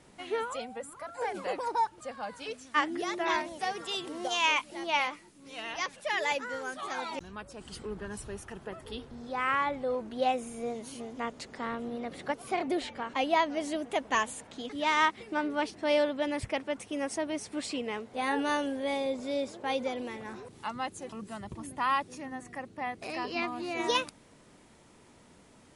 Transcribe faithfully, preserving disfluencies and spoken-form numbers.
Dzień bez skarpetek. Gdzie chodzić? A ja tam cały dzień. Nie, nie. Nie. Ja wczoraj byłam cały dzień. Macie jakieś ulubione swoje skarpetki? Ja lubię z znaczkami, na przykład serduszka. A ja żółte paski. Ja mam właśnie swoje ulubione skarpetki na sobie z Pushinem. Ja mam z Spidermana. A macie ulubione postacie na skarpetkach? Ja wiem.